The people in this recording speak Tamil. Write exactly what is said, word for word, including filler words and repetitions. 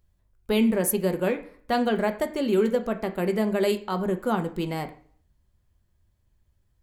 பெண் ரசிகர்கள் தங்கள் இரத்தத்தில் எழுதப்பட்ட கடிதங்களை அவருக்கு அனுப்பினர்.